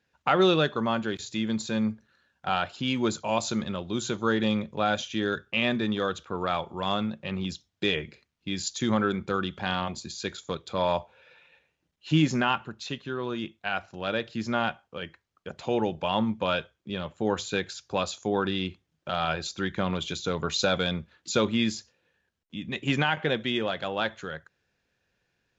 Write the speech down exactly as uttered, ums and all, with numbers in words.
I really like Ramondre Stevenson. Uh, he was awesome in elusive rating last year and in yards per route run, and he's big. He's two hundred thirty pounds. He's six foot tall. He's not particularly athletic. He's not like a total bum, but, you know, four six plus forty. Uh, his three cone was just over seven. So he's he's not going to be like electric.